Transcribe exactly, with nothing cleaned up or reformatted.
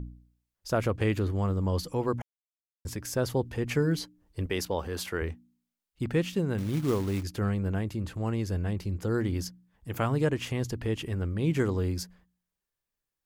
Satchel Paige was one of the most overpowered and successful pitchers in baseball history. He pitched in the Negro Leagues during the nineteen twenties and nineteen thirties and finally got a chance to pitch in the major leagues